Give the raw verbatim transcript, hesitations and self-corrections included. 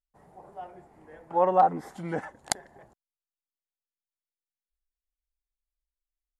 Boruların üstünde. Boruların üstünde.